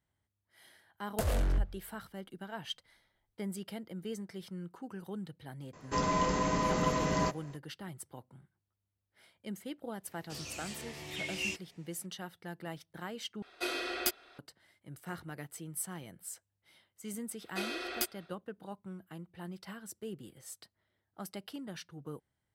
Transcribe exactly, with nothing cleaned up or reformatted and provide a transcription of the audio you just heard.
Arrowhead hat die Fachwelt überrascht, denn sie kennt im Wesentlichen kugelrunde Planeten, runde Gesteinsbrocken. Im Februar zweitausendzwanzig veröffentlichten Wissenschaftler gleich drei Studien im Fachmagazin Science. Sie sind sich einig, dass der Doppelbrocken ein planetares Baby ist, aus der Kinderstube